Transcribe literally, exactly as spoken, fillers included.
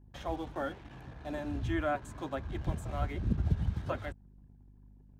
shoulder throw, and then Judo it's called like Ippon Tsunagi. It's like